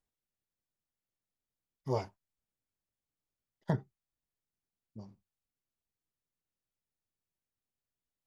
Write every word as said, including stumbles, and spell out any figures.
Ouais. Bon.